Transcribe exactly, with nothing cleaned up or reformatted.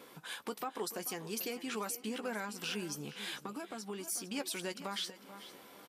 Вот вопрос, Татьяна, если я вижу вас первый раз в жизни, могу я позволить себе обсуждать ваш